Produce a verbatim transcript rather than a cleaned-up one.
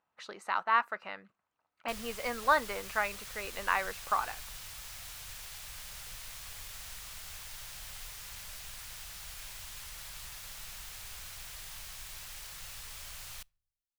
actually South African, and he's in London trying to create an Irish product.